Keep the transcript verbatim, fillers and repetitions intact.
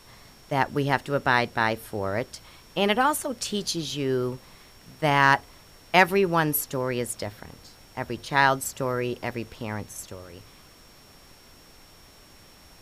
that we have to abide by for it. And it also teaches you that everyone's story is different. Every child's story, every parent's story.